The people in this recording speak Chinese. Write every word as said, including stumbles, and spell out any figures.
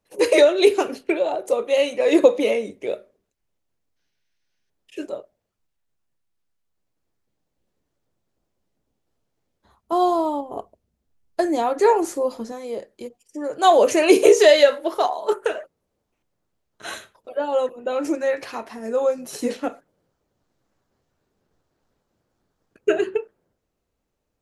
有两个，左边一个，右边一个。是的。哦，那你要这样说，好像也也是。那我生理学也不好，回到了我们当初那个卡牌的问题了。